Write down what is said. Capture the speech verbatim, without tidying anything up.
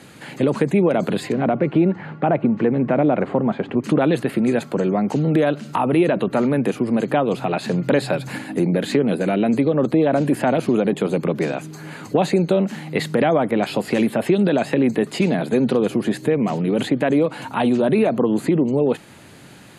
El objetivo era presionar a Pekín para que implementara las reformas estructurales definidas por el Banco Mundial, abriera totalmente sus mercados a las empresas e inversiones del Atlántico Norte y garantizara sus derechos de propiedad. Washington esperaba que la socialización de las élites chinas dentro de su sistema universitario ayudaría a producir un nuevo